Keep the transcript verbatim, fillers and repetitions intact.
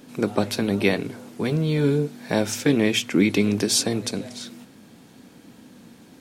the button again when you have finished reading the sentence.